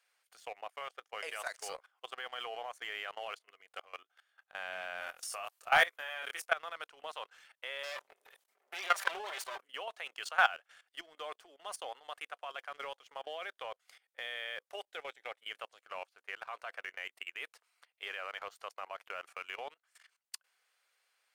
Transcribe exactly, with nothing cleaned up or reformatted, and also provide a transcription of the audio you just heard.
sommarfönstret var ju fiasko. Och så blev man ju lova massa grejer i januari som de inte höll. Eh, så att, nej, det blir spännande med Tomasson. Eh, det är ganska logiskt då. Jag tänker så här. Jon Dahl Tomasson, om man tittar på alla kandidater som har varit då. Eh, Potter var ju klart givet att han skulle av sig till. Han tackade nej tidigt. Redan i höstas när han var aktuell för Lyon.